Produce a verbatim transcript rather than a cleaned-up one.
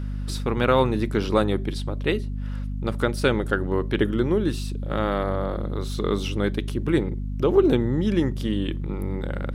Сформировало мне дикое желание его пересмотреть, но в конце мы как бы переглянулись э, с, с женой такие, блин, довольно миленький